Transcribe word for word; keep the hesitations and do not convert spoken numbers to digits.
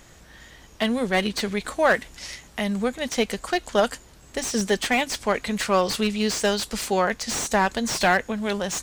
And we're ready to record. And we're going to take a quick look. This is the transport controls. We've used those before to stop and start when we're listening.